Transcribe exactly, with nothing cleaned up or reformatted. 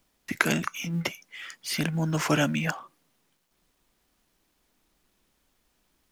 Musical indie: Si el mundo fuera mío.